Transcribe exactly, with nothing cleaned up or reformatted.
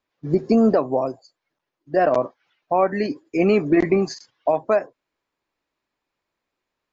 Within the walls there are hardly any buildings of a